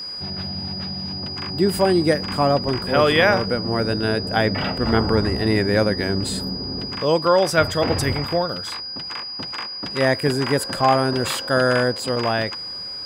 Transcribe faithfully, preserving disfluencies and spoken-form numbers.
I do find you get caught up on collision yeah. a little bit more than uh, I remember in the, any of the other games. Little girls have trouble taking corners. Yeah, because it gets caught on their skirts or like